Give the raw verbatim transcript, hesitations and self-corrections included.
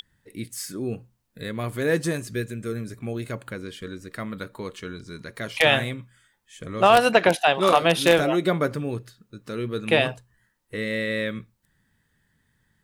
יצאו. מרוויל לג'נדס בעצם אתם יודעים, זה כמו ריקאפ כזה של איזה כמה דקות, של איזה דקה שתיים, שלוש. לא, איזה דקה שתיים, חמש, שבע. זה תלוי גם בדמות, זה תלוי בדמות.